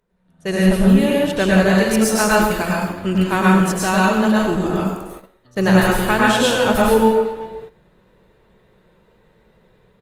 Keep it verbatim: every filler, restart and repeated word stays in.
Seine Familie stammt allerdings aus Afrika und kam als Sklaven nach Kuba. Seine afrikanische Afro